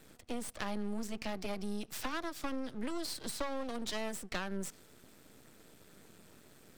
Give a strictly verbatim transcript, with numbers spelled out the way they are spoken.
ist ein Musiker, der die Pfade von Blues, Soul und Jazz ganz